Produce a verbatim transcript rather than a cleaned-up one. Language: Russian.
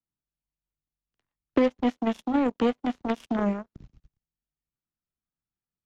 Песню смешную, песню смешную.